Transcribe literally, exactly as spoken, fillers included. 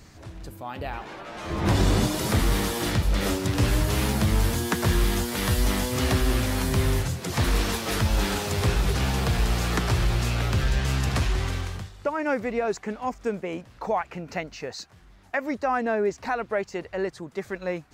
to find out. Dyno videos can often be quite contentious. Every dyno is calibrated a little differently,